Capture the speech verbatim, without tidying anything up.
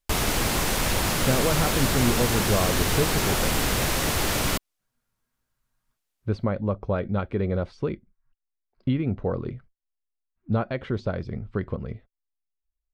Now what happens when you overdraw the physical things? This might look like not getting enough sleep, eating poorly, not exercising frequently,